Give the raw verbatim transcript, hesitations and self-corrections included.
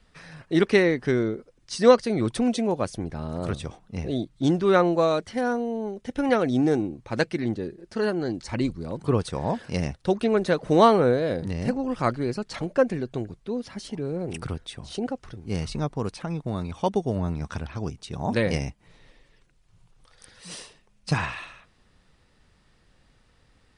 이렇게 그 지정학적인 요청지인 것 같습니다. 그렇죠. 예. 이 인도양과 태양, 태평양을 잇는 바닷길을 이제 틀어잡는 자리고요. 그렇죠. 예. 더 웃긴 건 제가 공항을 네. 태국을 가기 위해서 잠깐 들렸던 곳도 사실은 그렇죠. 싱가포르입니다. 예, 싱가포르 창이 공항이 허브 공항 역할을 하고 있죠. 네. 예. 자,